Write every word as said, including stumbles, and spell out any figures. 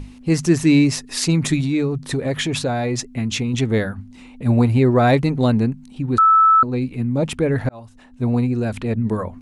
His disease seemed to yield to exercise and change of air, and when he arrived in London, he was in much better health than when he left Edinburgh.